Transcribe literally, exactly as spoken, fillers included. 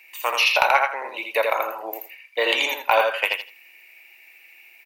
von Starken liegt der Bahnhof Berlin-Albrecht.